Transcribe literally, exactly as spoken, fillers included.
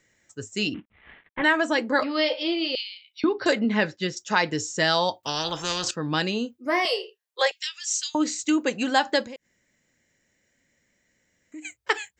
the seed. And I was like, bro, you an idiot. You couldn't have just tried to sell all of those for money. Right. Like, that was so stupid. You left the